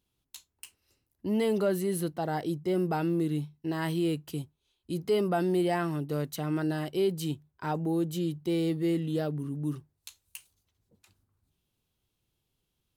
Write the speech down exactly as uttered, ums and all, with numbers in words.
Nne Ngozi zụtara ite mgbammiri n'ahịa Eke. Ite mgbammiri ahụ dị ọcha mana e ji agba ojii tee ebe elu ya gburugburu.